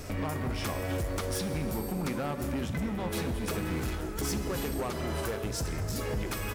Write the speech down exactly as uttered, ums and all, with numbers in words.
Barbershop, servindo a comunidade desde mil novecentos e setenta. cinquenta e quatro Ferry Street, New.